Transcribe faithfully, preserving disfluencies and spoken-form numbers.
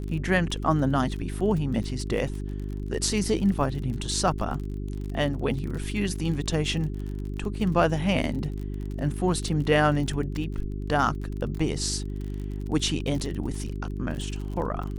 He dreamt on the night before he met his death that Caesar invited him to supper, and when he refused the invitation, took him by the hand and forced him down into a deep, dark abyss, which he entered with the utmost horror.